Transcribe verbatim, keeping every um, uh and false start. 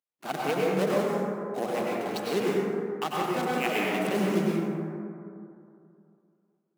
García primero corre del pastel, acercarse a él de frente.